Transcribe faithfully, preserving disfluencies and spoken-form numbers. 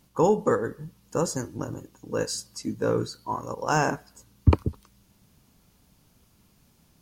Goldberg doesn't limit the list to those on the left.